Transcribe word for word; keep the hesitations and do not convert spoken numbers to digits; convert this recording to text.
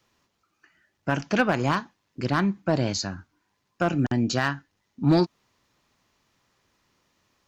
Per treballar, gran peresa; per menjar, molta.